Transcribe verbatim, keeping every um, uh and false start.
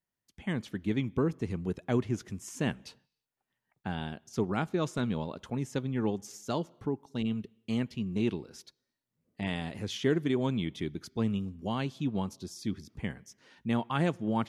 his parents for giving birth to him without his consent. Uh, so Raphael Samuel, a twenty-seven-year-old self-proclaimed anti-natalist, uh, has shared a video on YouTube explaining why he wants to sue his parents. Now, I have watched